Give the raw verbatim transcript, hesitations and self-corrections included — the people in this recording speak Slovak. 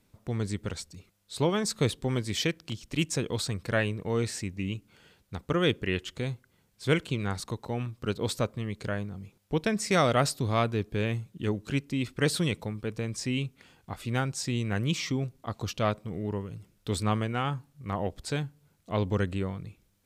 pomedzi prsty. Slovensko je spomedzi všetkých tridsaťosem krajín ó e cé dé na prvej priečke s veľkým náskokom pred ostatnými krajinami. Potenciál rastu há dé pé je ukrytý v presune kompetencií a financií na nižšiu ako štátnu úroveň. To znamená na obce alebo regióny.